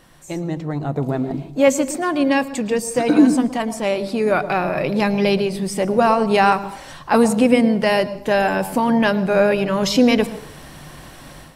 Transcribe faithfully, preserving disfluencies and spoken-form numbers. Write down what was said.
in mentoring other women? Yes, it's not enough to just say, you know, sometimes I hear uh, young ladies who said, well, yeah, I was given that uh, phone number, you know, she made a